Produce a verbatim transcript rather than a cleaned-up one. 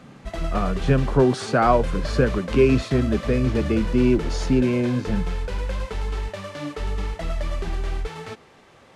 uh, Jim Crow South and segregation, the things that they did with sit-ins and